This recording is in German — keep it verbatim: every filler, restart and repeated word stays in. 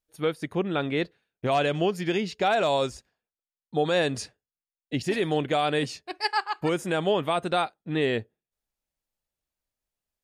zwölf Sekunden lang geht. Ja, der Mond sieht richtig geil aus. Moment. Ich sehe den Mond gar nicht. Wo ist denn der Mond? Warte da. Nee.